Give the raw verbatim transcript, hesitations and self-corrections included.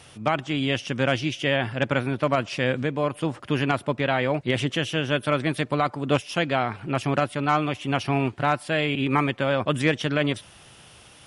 bardziej jeszcze wyraziście reprezentować wyborców, którzy nas popierają. Ja się cieszę, że coraz więcej Polaków dostrzega naszą racjonalność i naszą pracę i mamy to odzwierciedlenie w